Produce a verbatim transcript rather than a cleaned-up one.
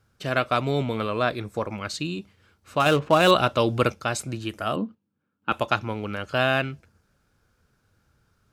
cara kamu mengelola informasi, file-file atau berkas digital, apakah menggunakan